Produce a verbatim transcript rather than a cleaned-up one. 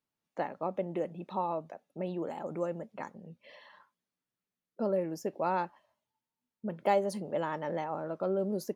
แต่ก็เป็นเดือนที่พ่อแบบไม่อยู่แล้วด้วยเหมือนกัน ก็เลยรู้สึกว่า มันใกล้จะถึงเวลานั้นแล้ว แล้วก็เริ่มรู้สึก